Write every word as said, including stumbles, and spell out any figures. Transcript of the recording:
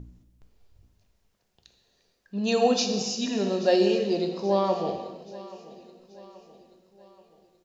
Мне очень сильно надоели рекламу.